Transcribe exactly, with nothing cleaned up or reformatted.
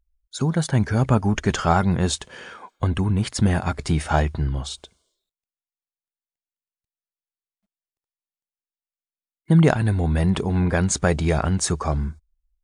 so dass dein Körper gut getragen ist und du nichts mehr aktiv halten musst. Nimm dir einen Moment, um ganz bei dir anzukommen.